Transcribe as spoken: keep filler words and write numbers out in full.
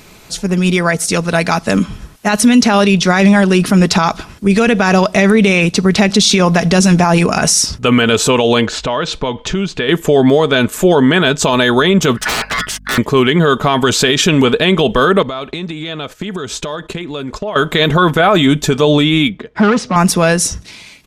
for the media rights deal that I got them. That's a mentality driving our league from the top. We go to battle every day to protect a shield that doesn't value us. The Minnesota Lynx star spoke Tuesday for more than four minutes on a range of topics, including her conversation with Engelbert about Indiana Fever star Caitlin Clark and her value to the league. Her response was,